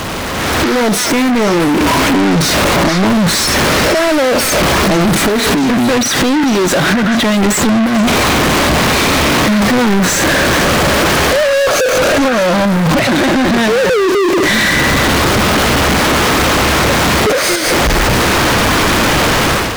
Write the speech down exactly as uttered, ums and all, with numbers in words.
Well, Samuel is almost... Almost. And the first baby. The first baby is already trying to see me. And goes... Oh.